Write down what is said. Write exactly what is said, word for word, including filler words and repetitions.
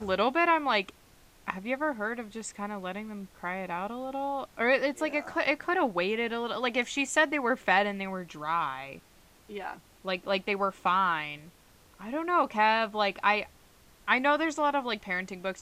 little bit, I'm like, have you ever heard of just kind of letting them cry it out a little? Or it's like yeah. it could it could have waited a little. Like if she said they were fed and they were dry. Yeah. Like like they were fine. I don't know, Kev. Like I I know there's a lot of like parenting books